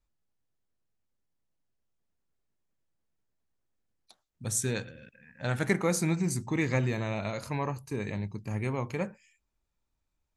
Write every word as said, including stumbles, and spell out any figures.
بس آه، انا فاكر كويس ان النودلز الكوري غاليه. انا اخر مره رحت يعني كنت هجيبها وكده.